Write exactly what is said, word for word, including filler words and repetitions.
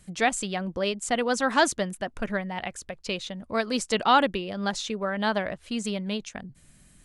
The dressy young blade said it was her husband's that put her in that expectation, or at least it ought to be, unless she were another Ephesian matron.